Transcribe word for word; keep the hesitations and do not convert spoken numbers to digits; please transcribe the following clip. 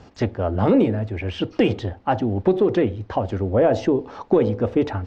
这个能力呢，就是是对峙啊，就我不做这一套，就是我要修过一个非常